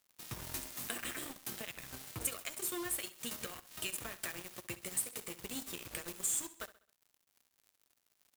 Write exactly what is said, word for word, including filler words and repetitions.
Digo, este es un aceitito que es para el cabello porque te hace que te brille el cabello súper